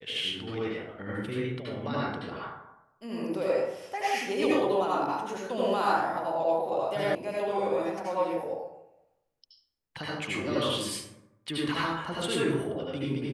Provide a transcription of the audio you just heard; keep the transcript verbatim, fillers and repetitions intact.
食多一点，而非动漫，对吧？嗯，对，但是也有动漫吧，就是动漫，然后包括电视应该都有，因为它超级火。它主要是就是它它最火的并